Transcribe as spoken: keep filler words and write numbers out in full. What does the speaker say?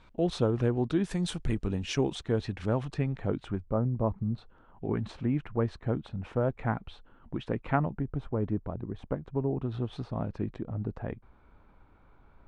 Also, they will do things for people in short-skirted velveteen coats with bone buttons, or in sleeved waistcoats and fur caps, which they cannot be persuaded by the respectable orders of society to undertake.